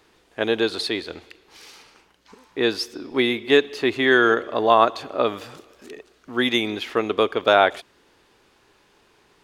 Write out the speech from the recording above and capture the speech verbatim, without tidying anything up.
and it is a season, is we get to hear a lot of readings from the book of Acts.